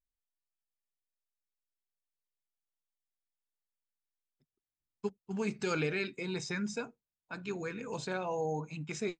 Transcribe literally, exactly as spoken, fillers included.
¿Tú, tú pudiste oler el, el esencia? ¿A qué huele? O sea, ¿o en qué se